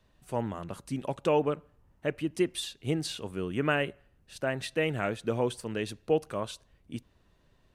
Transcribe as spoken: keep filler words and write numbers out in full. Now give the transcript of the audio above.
Van maandag tien oktober. Heb je tips, hints of wil je mij, Stijn Steenhuis, de host van deze podcast,